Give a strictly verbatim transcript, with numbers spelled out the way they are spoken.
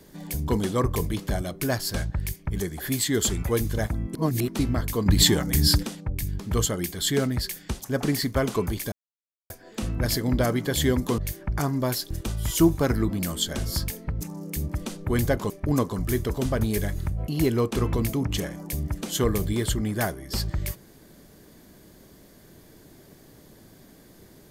Comedor con vista a la plaza. El edificio se encuentra en óptimas condiciones. Dos habitaciones, la principal con vista a la plaza, la segunda habitación con ambas súper luminosas. Cuenta con uno completo con bañera y el otro con ducha. Solo diez unidades.